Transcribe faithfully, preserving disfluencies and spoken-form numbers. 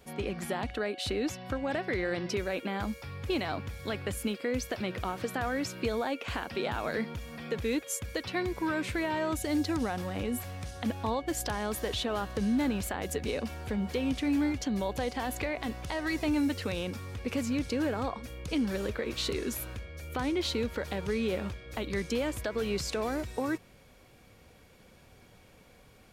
The exact right shoes for whatever you're into right now. You know, like the sneakers that make office hours feel like happy hour. The boots that turn grocery aisles into runways. And all the styles that show off the many sides of you, from daydreamer to multitasker and everything in between. Because you do it all in really great shoes. Find a shoe for every you at your D S W store or